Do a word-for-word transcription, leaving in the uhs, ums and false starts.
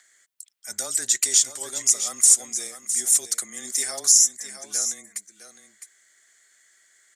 Adult education programs are run from the Beaufort Community House and the Learning